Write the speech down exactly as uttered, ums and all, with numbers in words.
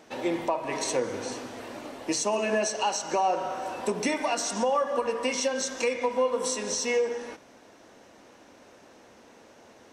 in public service. His Holiness asked God to give us more politicians capable of sincere